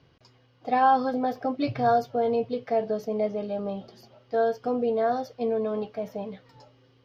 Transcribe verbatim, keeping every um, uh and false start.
Trabajos más complicados pueden implicar docenas de elementos, todos combinados en una única escena.